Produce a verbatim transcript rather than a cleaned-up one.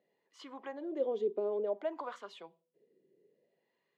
S'il vous plaît, ne nous dérangez pas, on est en pleine conversation.